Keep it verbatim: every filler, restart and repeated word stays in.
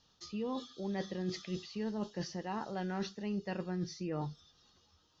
una transcripció del que serà la nostra intervenció.